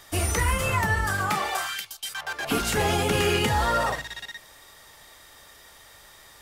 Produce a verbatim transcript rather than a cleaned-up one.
Hit Radio. Hit Radio.